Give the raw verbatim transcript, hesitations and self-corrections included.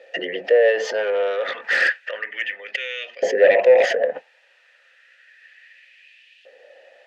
les vitesses, euh, dans le bruit du moteur, c'est des rapports, c'est...